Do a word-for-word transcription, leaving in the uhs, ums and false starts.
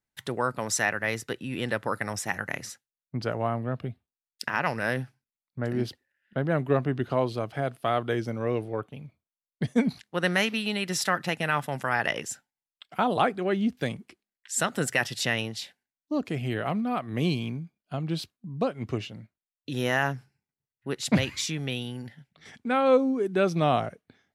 to work on Saturdays, but you end up working on Saturdays. Is that why I'm grumpy? I don't know. Maybe it's maybe I'm grumpy because I've had five days in a row of working. Well, then maybe you need to start taking off on Fridays. I like the way you think. Something's got to change. Look at here. I'm not mean. I'm just button pushing. Yeah, which makes you mean. No, it does not.